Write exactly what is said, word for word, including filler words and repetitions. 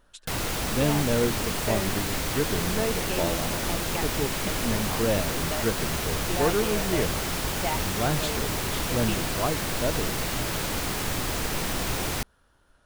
Then there is the pond that is dripping with the fallout, which will keep men bred and dripping for a quarter of a year, and lastly, splendid white feathers.